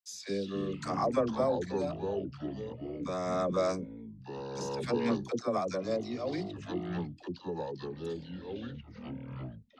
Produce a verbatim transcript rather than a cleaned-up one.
بس ال كعضل بقى وكده ب ب باستفاد من الكتلة العضلية دي أوي.